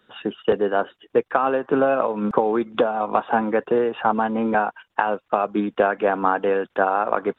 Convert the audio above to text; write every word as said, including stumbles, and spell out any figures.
ශිෂ්‍ය දෙදහස් දෙක කාලය තුළ කොවිඩ් වසංගතයේ සාමාන්‍යයෙන් ආල්ෆා බීටා ගෑමා ඩෙල්ටා වගේ